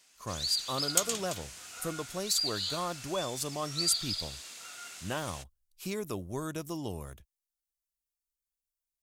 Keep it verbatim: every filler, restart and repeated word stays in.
Christ on another level from the place where God dwells among His people. Now, hear the word of the Lord.